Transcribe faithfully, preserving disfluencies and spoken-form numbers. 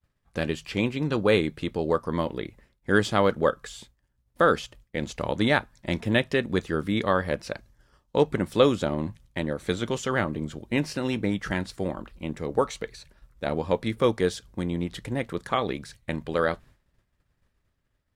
that is changing the way people work remotely. Here's how it works. First, install the app and connect it with your V R headset. Open Flowzone and your physical surroundings will instantly be transformed into a workspace that will help you focus when you need to connect with colleagues and blur out